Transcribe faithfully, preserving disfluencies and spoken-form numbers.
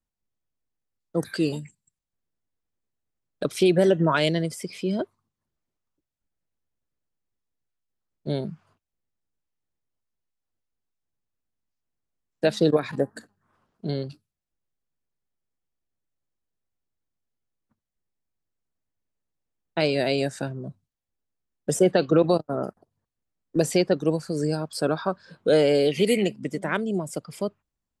اوكي. طب في بلد معينة نفسك فيها؟ امم. تسافري لوحدك؟ امم. ايوه ايوه فاهمة. بس هي تجربة بس هي تجربة فظيعة بصراحة. آه، غير انك بتتعاملي مع ثقافات